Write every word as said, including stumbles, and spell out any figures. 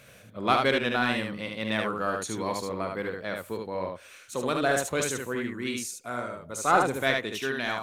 a lot better than I am in, in that regard too. Also a lot better at football. So one last question for you, Reese. Uh, besides the fact that you're now